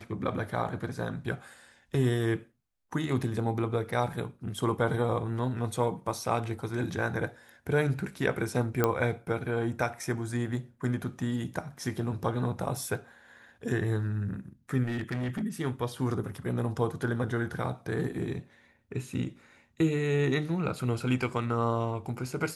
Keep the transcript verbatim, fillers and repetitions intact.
tipo BlaBlaCar per esempio. E qui utilizziamo BlaBlaCar solo per, non, non so, passaggi e cose del genere, però in Turchia per esempio è per i taxi abusivi, quindi tutti i taxi che non pagano tasse. Ehm, quindi, quindi, quindi sì, è un po' assurdo perché prendono un po' tutte le maggiori tratte e, e sì. E, e nulla, sono salito con, uh, con queste persone.